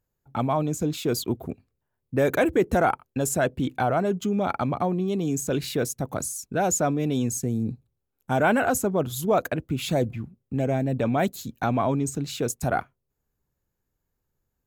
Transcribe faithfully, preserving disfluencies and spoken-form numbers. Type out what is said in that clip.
a ma'aunin Celsius uku. Daga ƙarfe tara na safe a ranar Juma'a a ma'aunin yanayin Celsius takwas za a samu yanayin sanyi. A ranar Asabar zuwa ƙarfe sha biyu na rana da maki a ma'aunin Celsius tara.